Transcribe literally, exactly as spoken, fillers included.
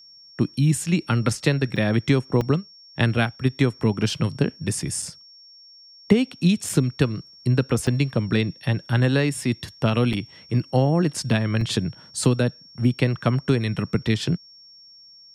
to easily understand the gravity of problem and rapidity of progression of the disease. Take each symptom in the presenting complaint and analyze it thoroughly in all its dimensions so that we can come to an interpretation.